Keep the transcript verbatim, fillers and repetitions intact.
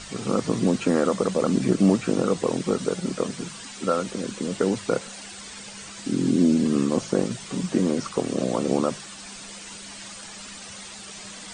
Pues eso es mucho dinero, pero para mí sí es mucho dinero para un server, entonces realmente me tiene que gustar. Y no sé, tú tienes como alguna